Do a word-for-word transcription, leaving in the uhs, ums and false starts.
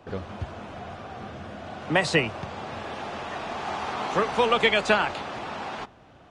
Messi. Fruitful looking attack.